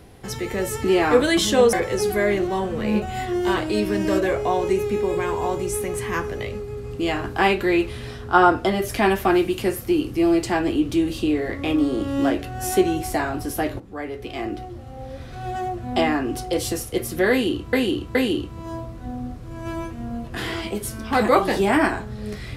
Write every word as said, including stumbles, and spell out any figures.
because yeah. it really shows her is very lonely, uh, even though there are all these people around, all these things happening. Yeah, I agree. Um, and it's kind of funny because the, the only time that you do hear any, like, city sounds is, like, right at the end. And it's just, it's very, very, very... It's heartbroken. Yeah.